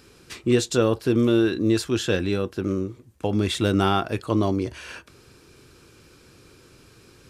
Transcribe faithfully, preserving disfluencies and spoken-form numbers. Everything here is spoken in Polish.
Jeszcze o tym nie słyszeli, o tym pomyśle na ekonomię.